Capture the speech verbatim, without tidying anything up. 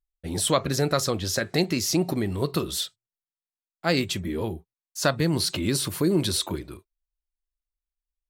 Em sua apresentação de setenta e cinco minutos? A H B O, sabemos que isso foi um descuido.